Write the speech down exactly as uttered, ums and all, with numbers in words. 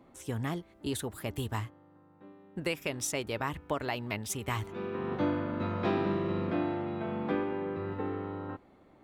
emocional y subjetiva. Déjense llevar por la inmensidad.